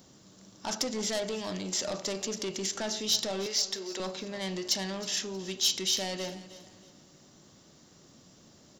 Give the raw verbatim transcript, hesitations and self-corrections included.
After deciding on its objective, they discuss which stories to document and the channel through which to share them.